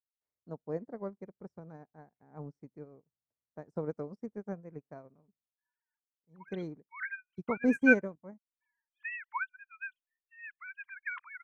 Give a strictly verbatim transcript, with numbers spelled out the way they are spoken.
No puede entrar cualquier persona a a un sitio, ta sobre todo un sitio tan delicado, ¿no? Increíble. ¿Y cómo hicieron, pues?